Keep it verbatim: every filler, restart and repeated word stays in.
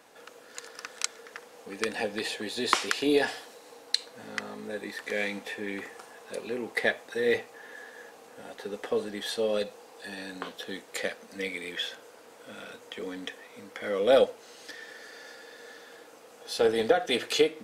We then have this resistor here, um, that is going to that little cap there uh, to the positive side, and the two cap negatives uh, joined in parallel. So the inductive kick